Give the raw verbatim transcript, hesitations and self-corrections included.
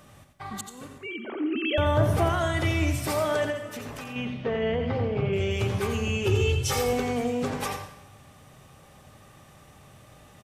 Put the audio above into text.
सारी स्वार्थ की सहेली छे।